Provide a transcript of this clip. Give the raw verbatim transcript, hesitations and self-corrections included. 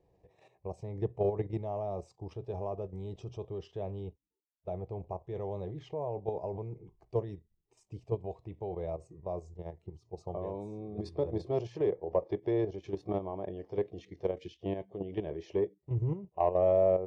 vlastne niekde po originále a skúšate hľadať niečo, čo tu ešte ani, dajme tomu, papierovo nevyšlo, alebo, alebo ktorý z týchto dvoch typů vás, vás nějakým způsobem viac? Um, my, jsme, my jsme řešili oba typy, řešili jsme, máme i některé knížky, které v češtině jako nikdy nevyšly, mm-hmm. ale